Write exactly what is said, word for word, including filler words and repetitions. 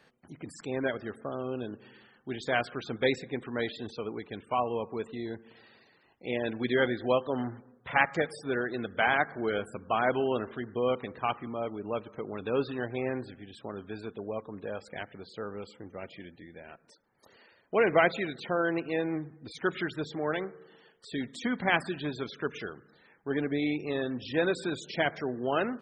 You can scan that with your phone, and we just ask for some basic information so that we can follow up with you. And we do have these welcome packets that are in the back with a Bible and a free book and coffee mug. We'd love to put one of those in your hands. If you just want to visit the welcome desk after the service, we invite you to do that. I want to invite you to turn in the Scriptures this morning to two passages of Scripture. We're going to be in Genesis chapter one,